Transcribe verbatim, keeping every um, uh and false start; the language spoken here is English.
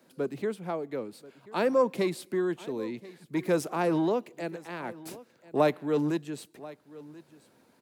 But here's how it goes. I'm okay spiritually because I look and act like religious people.